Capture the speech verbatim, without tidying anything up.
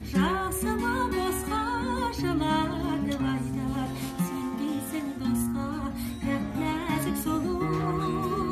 жасыма босқа жылады